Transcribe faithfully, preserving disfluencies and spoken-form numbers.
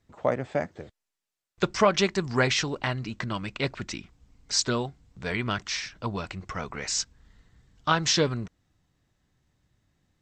quite effective. The project of racial and economic equity, still very much a work in progress. I'm Shervin.